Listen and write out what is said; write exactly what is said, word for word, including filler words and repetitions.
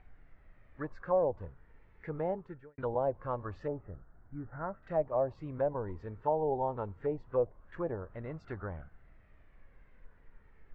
Ritz-Carlton. Command to join the live conversation. Use hashtag R C Memories and follow along on Facebook, Twitter, and Instagram.